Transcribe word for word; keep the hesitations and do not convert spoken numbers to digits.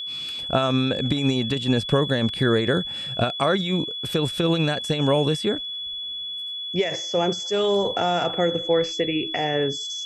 um, being the Indigenous Program Curator. Uh, are you fulfilling that same role this year? Yes, so I'm still uh, a part of the Forest City as